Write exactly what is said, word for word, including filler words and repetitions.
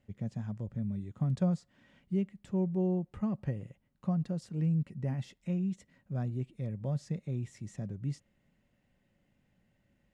شرکت هواپیمایی کانتاس یک توربو پراپ کانتاس لینک هشت و یک ایرباس ای سیصد و بیست